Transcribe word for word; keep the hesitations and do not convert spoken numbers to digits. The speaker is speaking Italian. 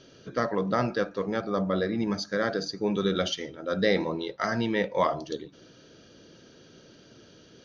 spettacolo Dante è attorniato da ballerini mascherati a seconda della scena, da demoni, anime o angeli.